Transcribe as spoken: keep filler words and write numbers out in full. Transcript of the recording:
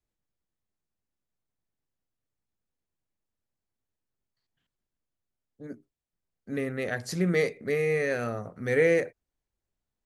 न- नहीं नहीं, एक्चुअली मैं मैं अ, मेरे